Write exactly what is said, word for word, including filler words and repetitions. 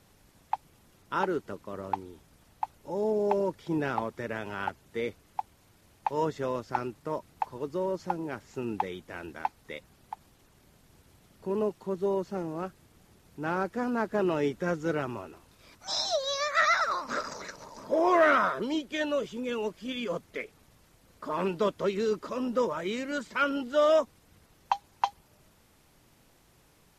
あるところに大きなお寺があって、和尚さんと小僧さんが住んでいたんだって。この小僧さんはなかなかのいたずら者。ほら、三毛のひげを切りおって、今度という今度は許さんぞ。